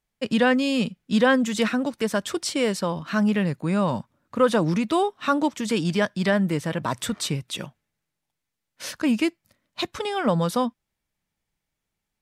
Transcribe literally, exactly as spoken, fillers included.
이란이 이란 주재 한국 대사 초치해서 항의를 했고요. 그러자 우리도 한국 주재 이란, 이란 대사를 맞초치했죠. 그러니까 이게 해프닝을 넘어서